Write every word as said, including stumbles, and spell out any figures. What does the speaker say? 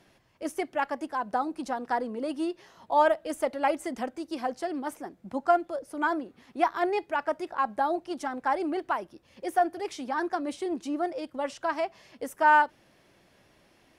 इससे प्राकृतिक आपदाओं की जानकारी मिलेगी और इस सैटेलाइट से धरती की हलचल मसलन भूकंप, सुनामी या अन्य प्राकृतिक आपदाओं की जानकारी मिल पाएगी। इस अंतरिक्ष यान का मिशन जीवन एक वर्ष का है। इसका